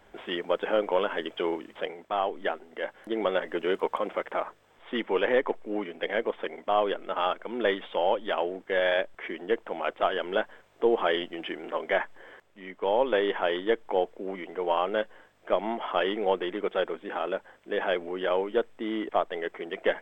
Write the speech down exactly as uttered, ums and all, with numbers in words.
視或者香港咧係譯做承包人嘅，英文係叫做一個 contractor。視乎你係一個僱員定係一個承包人啦嚇，咁你所有嘅權益同埋責任咧都係完全唔同嘅。如果你係一個僱員嘅話呢，咁喺我哋呢個制度之下呢，你係會有一啲法定嘅權益嘅。